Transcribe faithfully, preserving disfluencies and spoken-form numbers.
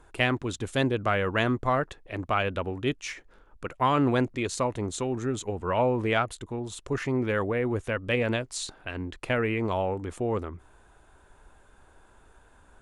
Camp was defended by a rampart and by a double ditch, but on went the assaulting soldiers over all the obstacles, pushing their way with their bayonets and carrying all before them.